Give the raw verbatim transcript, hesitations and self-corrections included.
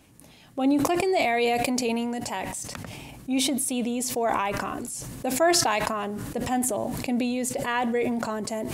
When you click in the area containing the text, you should see these four icons. The first icon, the pencil, can be used to add written content